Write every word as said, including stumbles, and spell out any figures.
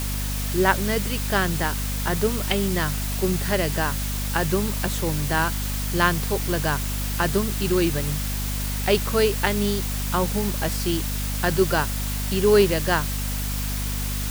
ꯂꯥꯛꯅꯗ꯭ꯔꯤꯀꯥꯟꯗ ꯑꯗꯨꯝ ꯑꯩꯅ ꯀꯨꯝꯊꯔꯒ ꯑꯗꯨꯝ ꯑꯁꯣꯝꯗ ꯂꯥꯟꯊꯣꯛꯂꯒ ꯑꯗꯨꯝ ꯏꯔꯣꯏꯕꯅꯤ꯫ ꯑꯩꯈꯣꯏ ꯑꯅꯤ ꯑꯍꯨꯝ ꯑꯁꯤ ꯑꯗꯨꯒ ꯏꯔꯣꯏꯔꯒ